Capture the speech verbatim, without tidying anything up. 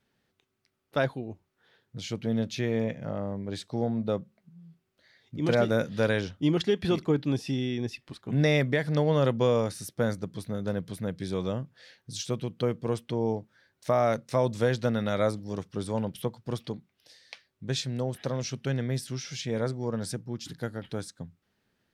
Това е хубаво. Защото иначе а, рискувам да имаш трябва ли, да, да режа. Имаш ли епизод, който не си, не си пускал? Не, бях много на ръба съспенс да, пусна, да не пусна епизода, защото той просто това, това отвеждане на разговора в произволна посока просто беше много странно, защото той не ме изслушваше и разговора не се получи така, както аз искам.